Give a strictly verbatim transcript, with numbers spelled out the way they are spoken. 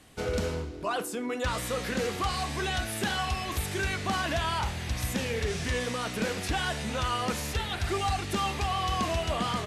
Пальцы меня сокрывал в лице у Скрипаля. Сірі біль тремтять на очах вартового.